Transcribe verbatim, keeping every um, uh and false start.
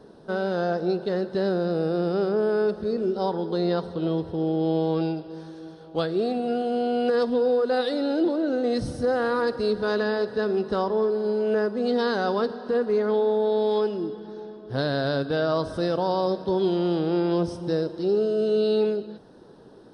ملائكة في الأرض يخلفون وإنه لعلم للساعة فلا تمترن بها واتبعون هذا صراط مستقيم